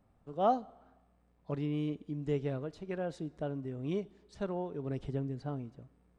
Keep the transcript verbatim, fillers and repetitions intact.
가 어린이 임대 계약을 체결할 수 있다는 내용이 새로 이번에 개정된 상황이죠.